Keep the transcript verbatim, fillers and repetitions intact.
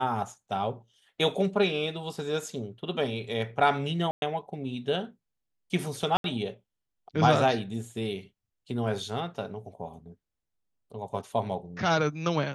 massa e tal. Eu compreendo você dizer assim, tudo bem, é, para mim não é uma comida que funcionaria. Mas Exato. aí dizer que não é janta, não concordo. Não concordo de forma alguma. Cara, não é.